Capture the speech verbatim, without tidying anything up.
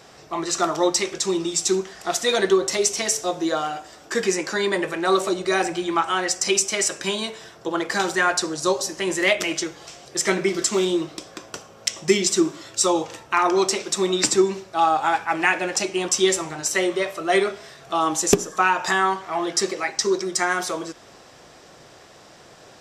I'm just going to rotate between these two. I'm still going to do a taste test of the uh, cookies and cream and the vanilla for you guys and give you my honest taste test opinion. But when it comes down to results and things of that nature, it's going to be between these two. So I'll rotate between these two. Uh, I, I'm not going to take the M T S. I'm going to save that for later. Um, since it's a five pound, I only took it like two or three times. So I'm just